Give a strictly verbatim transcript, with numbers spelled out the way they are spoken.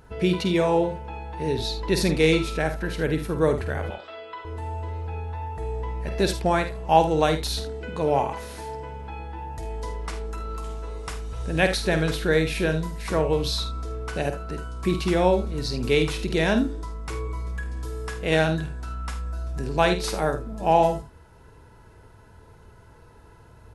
P T O is disengaged after it's ready for road travel. At this point, all the lights go off. The next demonstration shows that the P T O is engaged again, and the lights are all